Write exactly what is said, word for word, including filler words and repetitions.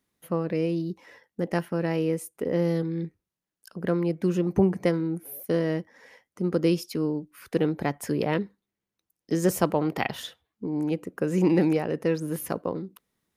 Fory i metafora jest, ym, ogromnie dużym punktem w tym podejściu, w którym pracuję. Ze sobą też. Nie tylko z innymi, ale też ze sobą.